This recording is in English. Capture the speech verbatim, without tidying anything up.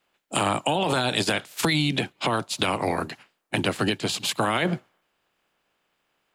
Uh, all of that is at freed hearts dot org. And don't forget to subscribe